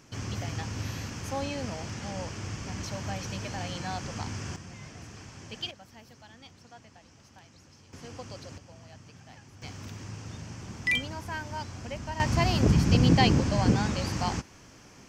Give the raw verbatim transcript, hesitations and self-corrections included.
みたいな、そういうのをなんか紹介していけたらいいなとか思ってます。できれば最初からね育てたりもしたいですし、そういうことをちょっと今後やっていきたいですね。富野さんがこれからチャレンジしてみたいことは何ですか？